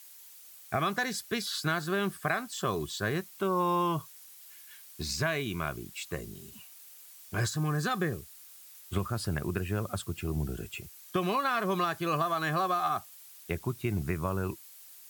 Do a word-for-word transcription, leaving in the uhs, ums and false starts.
A mám tady spis s názvem Francouz a je to zajímavý čtení. A já jsem ho nezabil. Zlocha se neudržel a skočil mu do řeči. To Molnár ho mlátil hlava nehlava a Jakutin vyvalil